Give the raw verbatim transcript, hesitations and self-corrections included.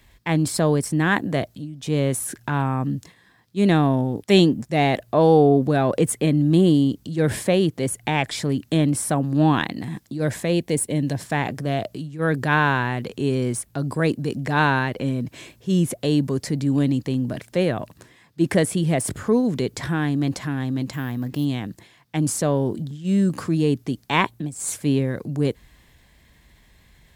And so it's not that you just, um, you know, think that, oh, well, it's in me. Your faith is actually in someone. Your faith is in the fact that your God is a great big God and he's able to do anything but fail because he has proved it time and time and time again. And so you create the atmosphere with